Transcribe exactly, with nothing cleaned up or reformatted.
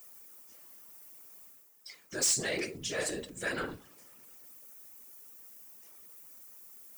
The snake jetted venom.